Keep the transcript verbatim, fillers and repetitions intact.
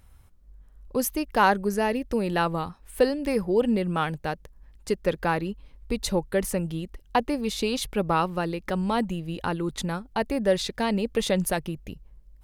ਉਸ ਦੀ ਕਾਰਗੁਜ਼ਾਰੀ ਤੋਂ ਇਲਾਵਾ, ਫ਼ਿਲਮ ਦੇ ਹੋਰ ਨਿਰਮਾਣ ਤੱਤ, ਚਿੱਤਰਕਾਰੀ, ਪਿਛੋਕੜ ਸੰਗੀਤ ਅਤੇ ਵਿਸ਼ੇਸ਼ ਪ੍ਰਭਾਵ ਵਾਲੇ ਕੰਮਾਂ ਦੀ ਵੀ ਆਲੋਚਨਾ ਅਤੇ ਦਰਸ਼ਕਾਂ ਨੇ ਪ੍ਰਸ਼ੰਸਾ ਕੀਤੀ।